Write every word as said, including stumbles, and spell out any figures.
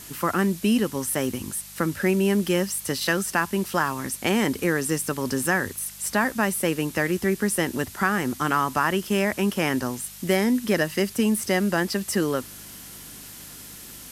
for unbeatable savings. From premium gifts to show-stopping flowers and irresistible desserts, start by saving thirty-three percent with Prime on all body care and candles. Then get a fifteen-stem bunch of tulips.